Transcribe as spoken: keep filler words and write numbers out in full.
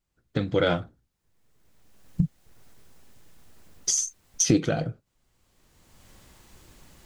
temporada. Sí, claro.